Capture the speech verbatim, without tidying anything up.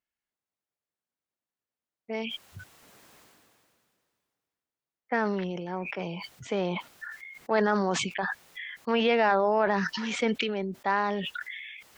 Okey. Camila, okey, sí, buena música, muy llegadora, muy sentimental.